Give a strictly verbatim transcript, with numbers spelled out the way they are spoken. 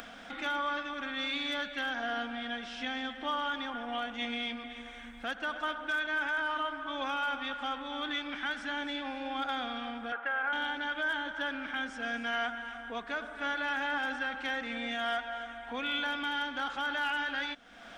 وذريتها من الشيطان الرجيم فتقبلها ربها بقبول حسن وأنبتها نباتا حسنا وكفلها زكريا كلما دخل عليه